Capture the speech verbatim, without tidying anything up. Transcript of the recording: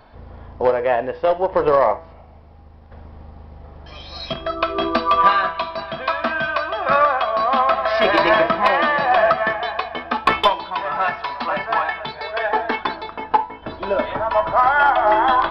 What I got, and the subwoofers are off. Shake it, nigga. Look,